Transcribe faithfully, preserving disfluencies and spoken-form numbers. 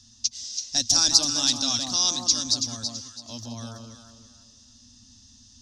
at times online dot com in terms of our of our